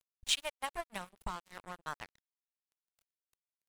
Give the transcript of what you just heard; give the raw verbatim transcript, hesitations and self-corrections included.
She had never known father or mother.